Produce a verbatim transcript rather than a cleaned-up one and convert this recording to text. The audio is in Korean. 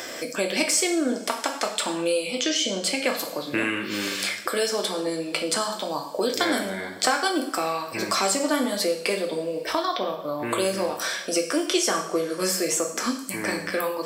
그래도 핵심 딱딱딱 정리해 주신 책이었었거든요. 음, 음. 그래서 저는 괜찮았던 것 같고 일단은 네. 작으니까 계속 음. 가지고 다니면서 읽기도 너무 편하더라고요. 음. 그래서 이제 끊기지 않고 읽을 수 있었던 약간 음. 그런 것